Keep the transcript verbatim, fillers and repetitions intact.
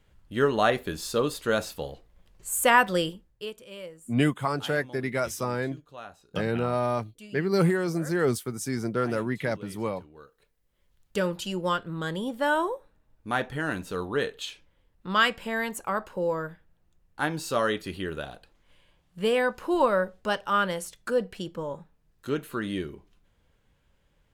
Your life is so stressful. Sadly, it is. New contract that he got signed. And uh, maybe little heroes and zeros for the season during that recap as well. Don't you want money, though? My parents are rich. My parents are poor. I'm sorry to hear that. They're poor, but honest, good people. Good for you.